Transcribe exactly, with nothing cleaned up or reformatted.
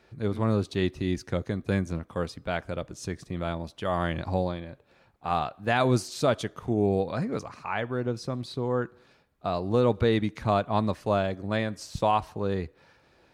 It was one of those J T's cooking things, and of course he backed that up at sixteen by almost jarring it, holing it. Uh, that was such a cool, I think it was a hybrid of some sort, a little baby cut on the flag, lands softly.